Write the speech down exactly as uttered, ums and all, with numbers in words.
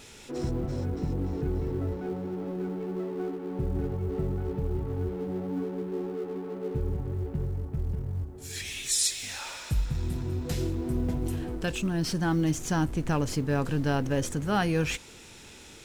Tačno je sedamnaest sati, talasi Beograda dvesta dva, još